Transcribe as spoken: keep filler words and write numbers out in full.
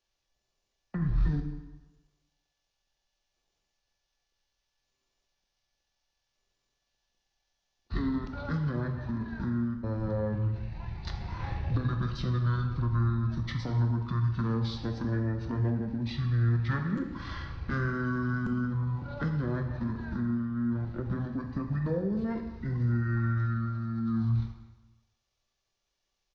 delle persone neutre che ci fanno qualche richiesta fra, fra Laura Pausini e Gianni e, e niente, e abbiamo qualche aquilone e